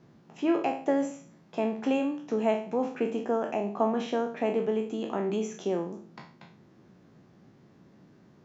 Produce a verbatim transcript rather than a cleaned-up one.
Few actors can claim to have both critical and commercial credibility on this scale.